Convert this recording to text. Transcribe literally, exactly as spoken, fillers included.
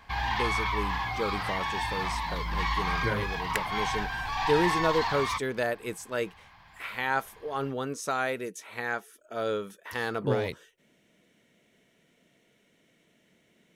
basically Jodie Foster's face, but like, you know, very little definition. There is another poster that it's like half on one side, it's half of Hannibal. Right.